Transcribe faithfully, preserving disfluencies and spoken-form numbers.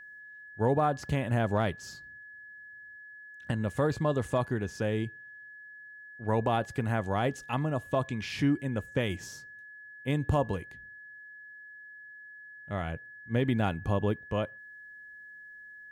Robots can't have rights. And the first motherfucker to say robots can have rights, I'm going to fucking shoot in the face. In public. All right. Maybe not in public, but